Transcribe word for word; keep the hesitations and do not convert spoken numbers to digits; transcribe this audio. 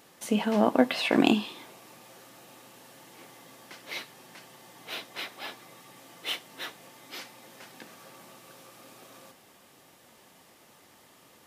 See how well it works for me.